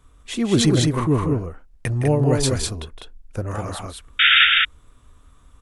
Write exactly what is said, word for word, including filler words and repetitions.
She was, she was even crueler and more, and more resolute than her husband.